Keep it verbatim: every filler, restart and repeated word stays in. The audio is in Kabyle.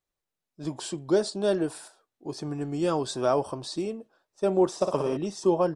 Deg useggas n alef u tmenmiya u sebɛa u xemsin, tamurt taqbaylit tuɣal-d